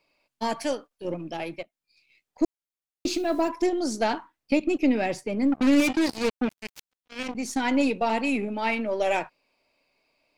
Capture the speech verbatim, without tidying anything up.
atıl durumdaydı. Gelişime baktığımızda Teknik Üniversite'nin bin yedi yüz yetmiş üç Mühendishane-i Bahri-i Hümayun olarak